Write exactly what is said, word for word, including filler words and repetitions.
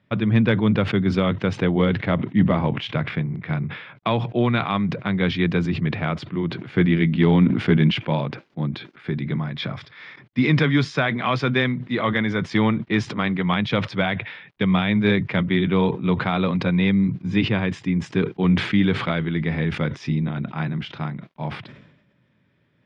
hat im Hintergrund dafür gesorgt, dass der World Cup überhaupt stattfinden kann. Auch ohne Amt engagiert er sich mit Herzblut für die Region, für den Sport und für die Gemeinschaft. Die Interviews zeigen außerdem, die Organisation ist ein Gemeinschaftswerk, Gemeinde, Cabildo, lokale Unternehmen, Sicherheitsdienste und viele freiwillige Helfer ziehen an einem Strang oft.